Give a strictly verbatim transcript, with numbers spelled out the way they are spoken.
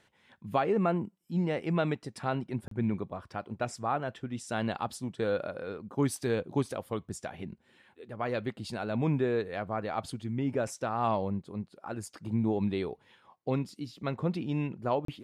weil man ihn ja immer mit Titanic in Verbindung gebracht hat. Und das war natürlich seine absolute äh, größte, größte Erfolg bis dahin. Der war ja wirklich in aller Munde, er war der absolute Megastar und, und alles ging nur um Leo. Und ich, man konnte ihn, glaube ich,